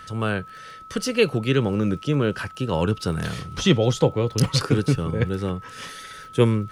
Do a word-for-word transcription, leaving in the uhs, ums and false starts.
정말 푸지개 고기를 먹는 느낌을 갖기가 어렵잖아요. 푸지개 먹을 수도 없고요. 돈이 없어서. 그렇죠. 네. 그래서 좀